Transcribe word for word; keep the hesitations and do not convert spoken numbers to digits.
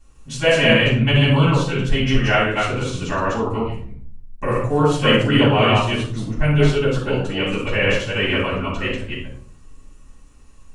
Stand in, and in Linus to take patriotic Methodists as our working. But of course they realized his stupendous difficulty of the task they had undertaken.